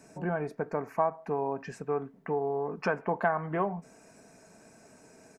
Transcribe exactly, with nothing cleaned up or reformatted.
Prima rispetto al fatto c'è stato il tuo, cioè il tuo cambio